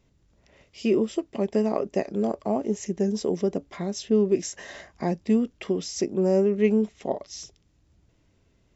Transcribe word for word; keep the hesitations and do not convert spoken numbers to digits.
he also pointed out that not all incidents over the past few weeks are due to signalling faults